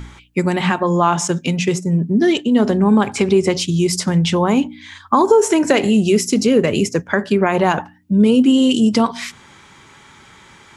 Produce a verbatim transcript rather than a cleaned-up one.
You're going to have a loss of interest in the, you know, the normal activities that you used to enjoy. All those things that you used to do that used to perk you right up. Maybe you don't